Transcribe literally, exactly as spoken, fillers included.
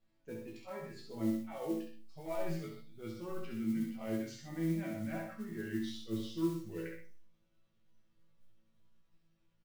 that the tide that's going out collides with the surge of the new tide that's coming in, and that creates a surf wave.